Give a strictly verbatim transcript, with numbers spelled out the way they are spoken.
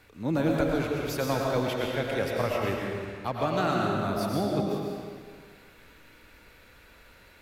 Ну, наверное, такой же профессионал в кавычках, как я, спрашивает, а бананы у нас могут